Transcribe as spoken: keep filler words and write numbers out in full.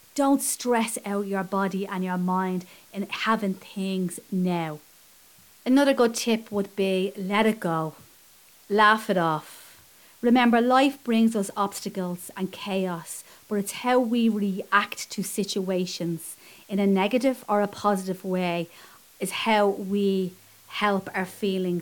Don't stress out your body and your mind in having things now. Another good tip would be let it go. Laugh it off. Remember, life brings us obstacles and chaos, but it's how we react to situations in a negative or a positive way is how we help our feelings